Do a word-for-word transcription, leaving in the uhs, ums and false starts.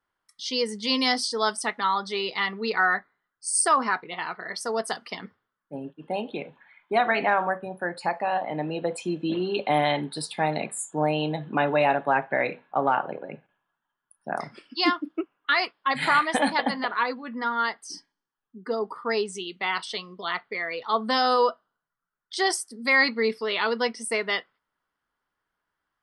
She is a genius. She loves technology, and we are so happy to have her. So what's up, Kim? Thank you. Thank you. Yeah, right now I'm working for Tekka and Amoeba T V and just trying to explain my way out of BlackBerry a lot lately. So yeah, I, I promised Kevin that I would not go crazy bashing BlackBerry. Although, just very briefly, I would like to say that